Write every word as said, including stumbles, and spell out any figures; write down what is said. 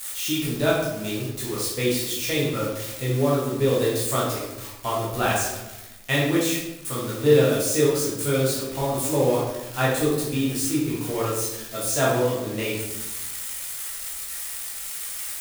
She conducted me to a spacious chamber in one of the buildings fronting on the plaza, and which, from the litter of silks and furs upon the floor, I took to be the sleeping quarters of several of the native